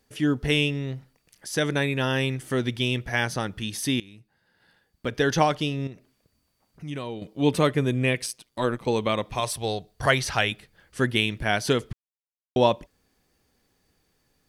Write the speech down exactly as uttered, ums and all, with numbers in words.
if you're paying seven ninety-nine for the Game Pass on P C, but they're talking, you know, we'll talk in the next article about a possible price hike for Game Pass. So if go up